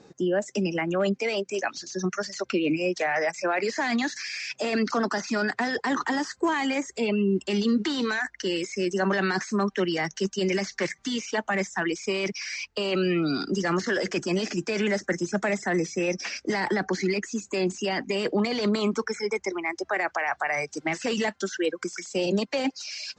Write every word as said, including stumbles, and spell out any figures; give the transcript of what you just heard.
en el año veinte veinte, digamos, esto es un proceso que viene ya de hace varios años, eh, con ocasión a, a, a las cuales eh, el INVIMA, que es, eh, digamos, la máxima autoridad que tiene la experticia para establecer, eh, digamos, el que tiene el criterio y la experticia para establecer la, la posible existencia de un elemento que es el determinante para, para, para determinar si hay lactosuero, que es el C N P,